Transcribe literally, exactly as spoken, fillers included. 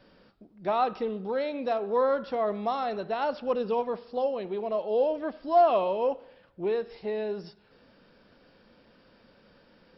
God can bring that word to our mind, that that's what is overflowing. We want to overflow with His